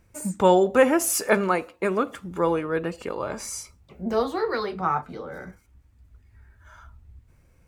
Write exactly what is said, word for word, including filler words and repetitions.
bulbous and like it looked really ridiculous. Those were really popular.